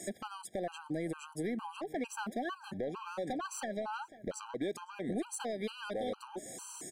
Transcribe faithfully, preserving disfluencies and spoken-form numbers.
que la journée d'aujourd'hui. Bonjour Félix-Antoine. Bonjour. Comment ça va? Ben, ça va bien toi-même. Oui, ça va bien. Bon,